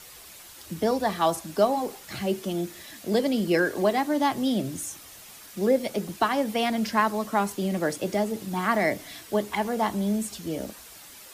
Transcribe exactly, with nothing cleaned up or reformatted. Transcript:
build a house, go hiking, live in a yurt, whatever that means. Live, buy a van and travel across the universe. It doesn't matter, whatever that means to you.